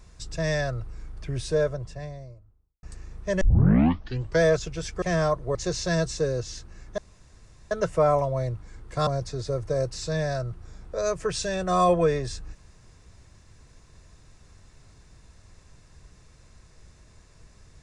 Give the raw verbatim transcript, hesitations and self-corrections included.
ten through seventeen. And in passages count where to census and the following consequences of that sin. Uh, for sin always